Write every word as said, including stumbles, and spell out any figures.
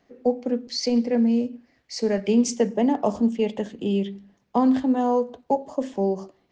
oproepsentrum hê, sodat dienste binne agt en veertig uur aangemeld, opgevolg